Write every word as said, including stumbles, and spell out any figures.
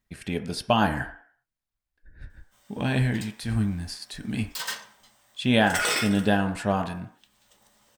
safety of the spire. "Why are you doing this to me?" she asked in a downtrodden,